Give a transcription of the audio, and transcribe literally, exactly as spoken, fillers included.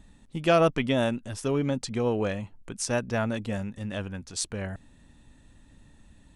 He got up again, as though he meant to go away, but sat down again in evident despair.